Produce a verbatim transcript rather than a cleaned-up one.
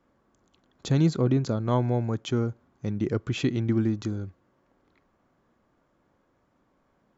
Chinese audience are now more mature and they appreciate individualism